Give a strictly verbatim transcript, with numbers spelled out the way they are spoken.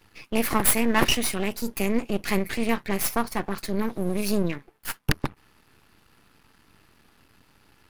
Les Français marchent sur l'Aquitaine et prennent plusieurs places fortes appartenant aux Lusignan.